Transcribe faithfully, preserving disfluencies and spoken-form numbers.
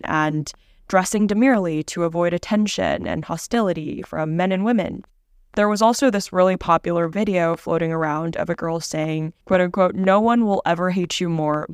and dressing demurely to avoid attention and hostility from men and women. There was also this really popular video floating around of a girl saying, quote unquote, "No one will ever hate you more